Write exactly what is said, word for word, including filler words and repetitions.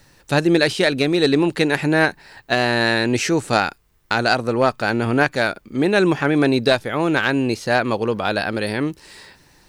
فهذه من الأشياء الجميلة اللي ممكن احنا آه نشوفها على أرض الواقع، أن هناك من المحامين من يدافعون عن نساء مغلوب على أمرهم.